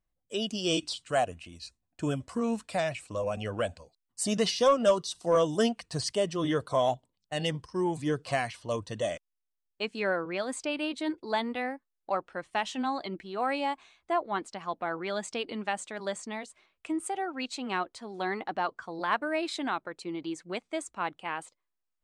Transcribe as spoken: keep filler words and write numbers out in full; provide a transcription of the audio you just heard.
eighty-eight strategies to improve cash flow on your rentals. See the show notes for a link to schedule your call and improve your cash flow today. If you're a real estate agent, lender, or professional in Peoria that wants to help our real estate investor listeners, consider reaching out to learn about collaboration opportunities with this podcast